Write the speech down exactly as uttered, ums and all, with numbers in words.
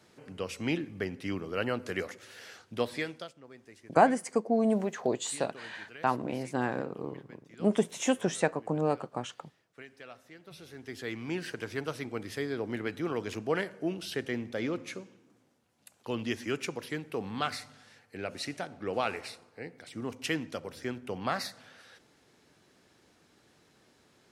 dos mil veintiuno, del año anterior. Гадость какую-нибудь хочется, там, я не знаю, ну, то есть ты чувствуешь себя как унылая какашка. Frente a las ciento sesenta y seis mil setecientos cincuenta y seis de dos mil veintiuno, lo que supone un setenta y ocho coma dieciocho por ciento más en las visitas globales, ¿eh? Casi un ochenta por ciento más.